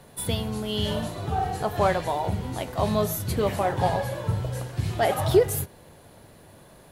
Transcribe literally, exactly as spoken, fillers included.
insanely affordable, like almost too affordable, but it's cute.